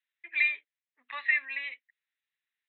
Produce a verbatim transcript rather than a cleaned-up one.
Possibly, possibly